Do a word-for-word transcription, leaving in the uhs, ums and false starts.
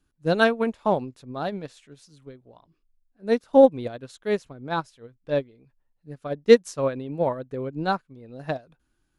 Then I went home to my mistress's wigwam, and they told me I disgraced my master with begging, and if I did so any more they would knock me in the head.